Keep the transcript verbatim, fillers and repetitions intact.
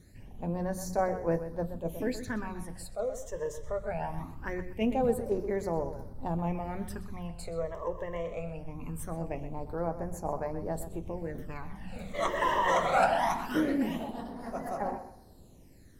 I'm going to start with the, the first time I was exposed to this program. I think I was eight years old, and my mom took me to an open A A meeting in Solvang. I grew up in Solvang. Yes, people live there.